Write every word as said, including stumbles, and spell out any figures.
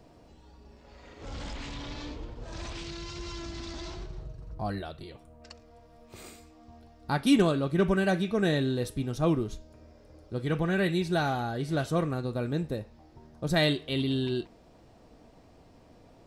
Hola, tío. Aquí no, lo quiero poner aquí con el Spinosaurus. Lo quiero poner en Isla Isla Sorna totalmente. O sea, el... el, el...